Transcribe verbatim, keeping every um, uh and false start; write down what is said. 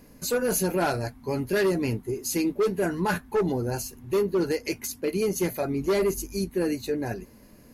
Las zonas cerradas, contrariamente, se encuentran más cómodas dentro de experiencias familiares y tradicionales.